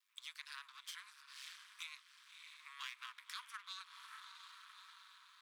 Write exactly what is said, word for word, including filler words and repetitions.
you can handle the truth. It might not be comfortable.